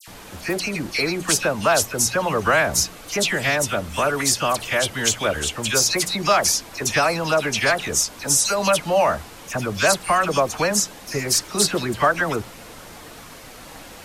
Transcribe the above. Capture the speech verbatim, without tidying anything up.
fifty to eighty percent less than similar brands. Get your hands on buttery soft cashmere sweaters from just sixty bucks, Italian leather jackets, and so much more. And the best part about Quince, they exclusively partner with